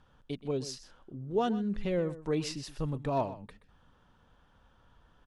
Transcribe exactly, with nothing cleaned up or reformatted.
It was one pair of braces for Magog.